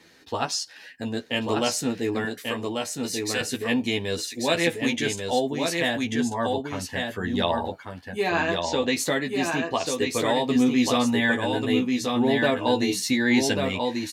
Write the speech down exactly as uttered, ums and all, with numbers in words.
plus, and the and plus, the lesson that they learned from and the lesson that they learned at Endgame is what if we just always had new Marvel content for y'all? Yeah. So they started Disney Plus. So they put all the movies on there, and then they rolled out all these series and all these